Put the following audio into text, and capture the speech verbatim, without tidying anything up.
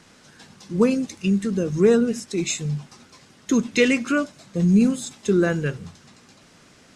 went into the railway station to telegraph the news to London.